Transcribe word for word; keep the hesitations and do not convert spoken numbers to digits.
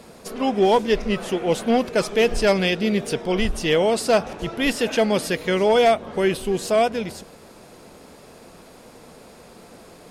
Drugu obljetnicu osnutka specijalne jedinice policije Osa i prisjećamo se heroja koji su usadili